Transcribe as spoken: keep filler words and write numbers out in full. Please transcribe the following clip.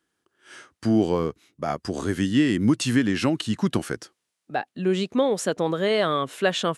pour, euh, bah, pour réveiller et motiver les gens qui écoutent, en fait. Bah, logiquement, on s'attendrait à un flash info